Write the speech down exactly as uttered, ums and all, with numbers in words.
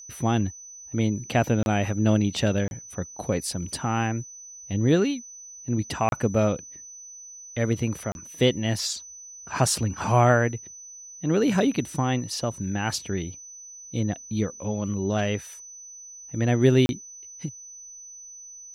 fun. I mean, Catherine and I have known each other for quite some time, and really, and we talk about everything from fitness, hustling hard, and really how you could find self-mastery in your own life. I mean, I really,